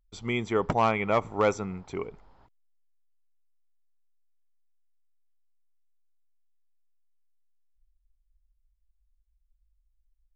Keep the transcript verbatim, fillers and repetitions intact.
This means you're applying enough resin to it.